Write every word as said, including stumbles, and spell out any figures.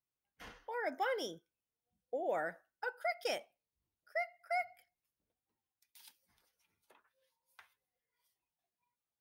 or a bunny, or a cricket. Crick, crick.